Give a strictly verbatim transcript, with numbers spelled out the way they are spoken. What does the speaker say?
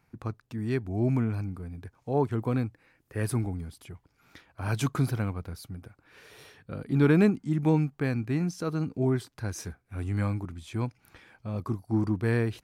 벗기 위해 모험을 한 거였는데 어 결과는 대성공이었죠. 아주 큰 사랑을 받았습니다. 어, 이 노래는 일본 밴드인 서든 올스타즈, 어, 유명한 그룹이죠. 어, 그 그룹의